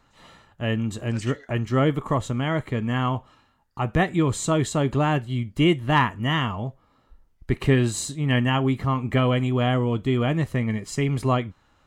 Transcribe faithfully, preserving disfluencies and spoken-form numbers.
and and dr- and drove across America. Now, I bet you're so so glad you did that now, because you know now we can't go anywhere or do anything, and it seems like